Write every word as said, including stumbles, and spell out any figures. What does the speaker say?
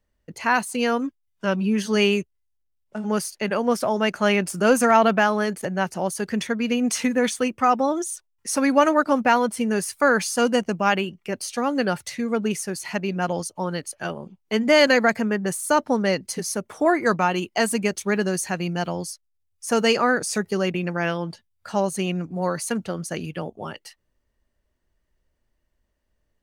Potassium, um, usually almost in almost all my clients, those are out of balance, and that's also contributing to their sleep problems. So we want to work on balancing those first so that the body gets strong enough to release those heavy metals on its own. And then I recommend a supplement to support your body as it gets rid of those heavy metals so they aren't circulating around, causing more symptoms that you don't want.